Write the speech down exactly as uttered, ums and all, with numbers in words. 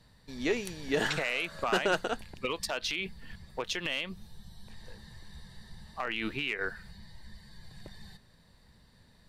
Yeah. Okay, fine. Little touchy. What's your name? Are you here?